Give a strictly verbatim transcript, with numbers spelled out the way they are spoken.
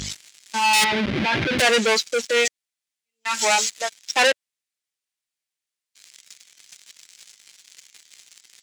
बाकी सारे दोस्तों से मिलना हुआ, मतलब सारे